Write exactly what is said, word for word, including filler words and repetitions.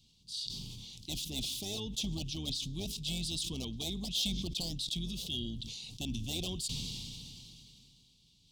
If they failed to rejoice with Jesus when a wayward sheep returns to the fold, then they don't